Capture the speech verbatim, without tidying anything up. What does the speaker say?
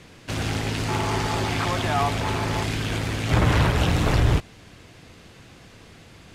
Core down.